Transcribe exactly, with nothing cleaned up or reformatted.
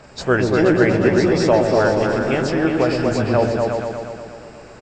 Spurt is integrated into the software and can answer your questions and help.